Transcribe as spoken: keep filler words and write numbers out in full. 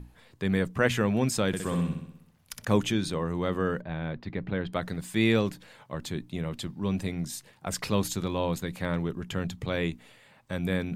They may have pressure on one side from coaches or whoever uh, to get players back in the field, or to you know to run things as close to the law as they can with return to play, and then